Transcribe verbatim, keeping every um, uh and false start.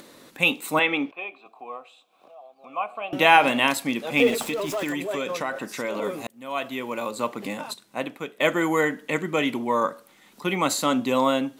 Paint flaming pigs, of course. When my friend Davin asked me to paint his fifty-three foot tractor trailer, I had no idea what I was up against. I had to put everywhere, everybody to work, including my son Dylan,